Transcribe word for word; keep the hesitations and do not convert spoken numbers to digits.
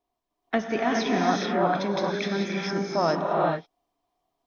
As the astronaut walked into the translucent pod,